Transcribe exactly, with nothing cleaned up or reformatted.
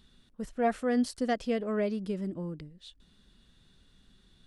with reference to that he had already given orders.